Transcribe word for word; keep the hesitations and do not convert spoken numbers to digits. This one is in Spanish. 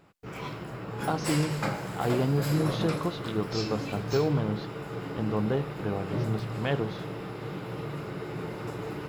Así, hay años muy secos y otros bastante húmedos, en donde prevalecen los primeros.